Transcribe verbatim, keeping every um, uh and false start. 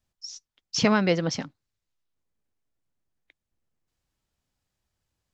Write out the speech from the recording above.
千万别这么想。